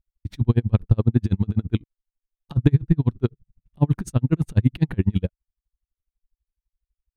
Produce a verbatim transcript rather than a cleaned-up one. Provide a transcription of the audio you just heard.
മരിച്ചുപോയ ഭർത്താവിന്റെ ജന്മദിനത്തിൽ അദ്ദേഹത്തെ ഓർത്ത് അവൾക്ക് സങ്കടം സഹിക്കാൻ കഴിഞ്ഞില്ല.